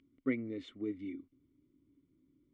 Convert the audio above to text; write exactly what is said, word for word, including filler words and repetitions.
bring this with you.